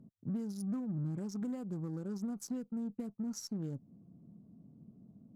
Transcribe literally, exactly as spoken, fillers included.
бездумно разглядывала разноцветные пятна света.